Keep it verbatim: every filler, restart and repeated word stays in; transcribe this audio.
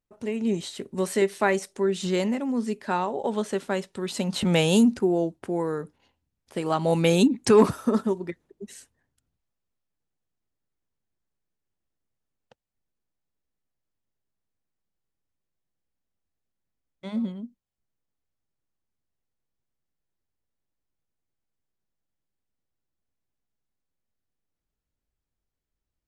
Playlist, você faz por gênero musical ou você faz por sentimento ou por, sei lá, momento? Lugares? Uhum.